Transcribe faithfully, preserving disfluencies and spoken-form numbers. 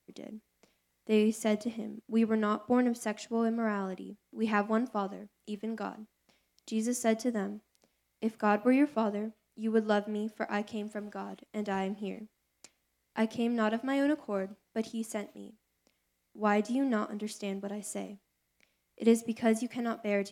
did. They said to him, "We were not born of sexual immorality. We have one Father, even God." Jesus said to them, "If God were your Father, you would love me, for I came from God, and I am here. I came not of my own accord, but he sent me. Why do you not understand what I say? It is because you cannot bear to